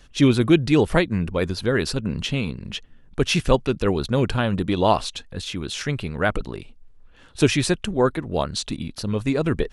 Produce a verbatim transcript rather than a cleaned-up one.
She was a good deal frightened by this very sudden change, but she felt that there was no time to be lost, as she was shrinking rapidly. So she set to work at once to eat some of the other bits.